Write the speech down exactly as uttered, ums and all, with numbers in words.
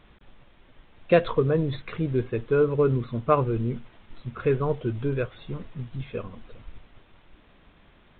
Quatre manuscrits de cette œuvre nous sont parvenus, qui présentent deux versions différentes.